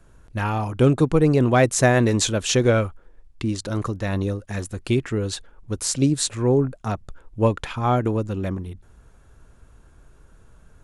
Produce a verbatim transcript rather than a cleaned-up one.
"Now, don't go putting in white sand instead of sugar," teased Uncle Daniel as the caterers, with sleeves rolled up, worked hard over the lemonade.